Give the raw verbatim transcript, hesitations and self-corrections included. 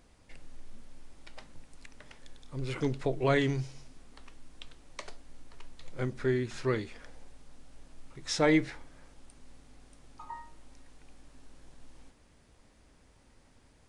I'm just going to put lame M P three. Click save.